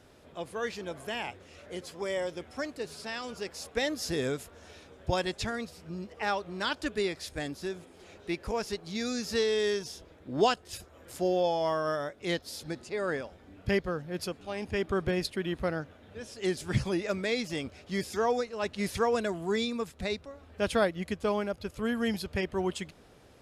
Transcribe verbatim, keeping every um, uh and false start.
a version of that. It's where the printer sounds expensive, but it turns out not to be expensive because it uses what for its material? Paper. It's a plain paper-based three D printer. This is really amazing. You throw it like you throw in a ream of paper? That's right. You could throw in up to three reams of paper, which you